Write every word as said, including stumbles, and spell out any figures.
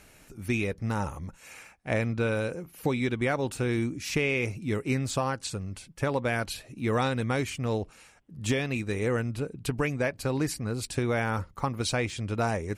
Vietnam. And uh, for you to be able to share your insights and tell about your own emotional journey there and to bring that to listeners to our conversation today.